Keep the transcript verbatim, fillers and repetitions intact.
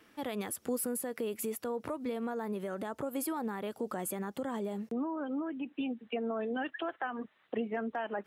Ne-a spus însă că există o problemă la nivel de aprovizionare cu gaze naturale. Nu, nu depinde de noi. Noi tot am prezentat la